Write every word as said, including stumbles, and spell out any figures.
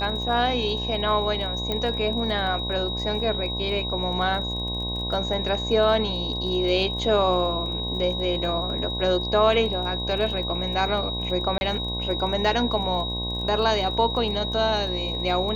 cansada y dije, no, bueno, siento que es una producción que requiere como más concentración y, y de hecho desde lo, los productores y los actores recomendaron, recomendaron, recomendaron como verla de a poco y no toda de, de a una,